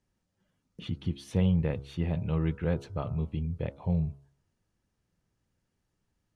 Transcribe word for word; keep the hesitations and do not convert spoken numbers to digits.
She keeps saying that she had no regrets about moving back home.